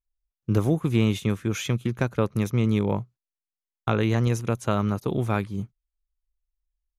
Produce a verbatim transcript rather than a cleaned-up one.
Dwóch więźniów już się kilkakrotnie zmieniło, ale ja nie zwracałem na to uwagi.